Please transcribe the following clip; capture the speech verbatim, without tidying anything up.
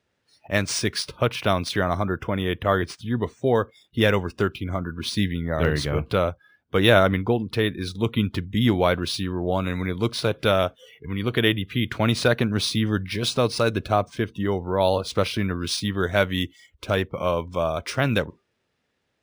and six touchdowns here on one hundred twenty-eight targets. The year before, he had over thirteen hundred receiving yards. There you go. But, uh, but yeah, I mean, Golden Tate is looking to be a wide receiver one, and when he looks at uh, when you look at A D P, twenty-second receiver, just outside the top fifty overall, especially in a receiver-heavy type of uh, trend that